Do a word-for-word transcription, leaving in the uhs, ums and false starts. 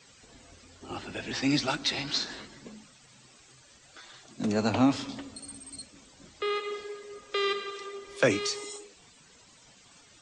Half of everything is luck, James. And the other half? Fate.